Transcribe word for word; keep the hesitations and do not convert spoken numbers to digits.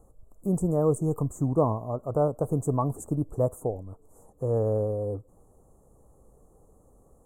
en ting er jo de her computere, og, og der, der findes jo mange forskellige platforme. Øh,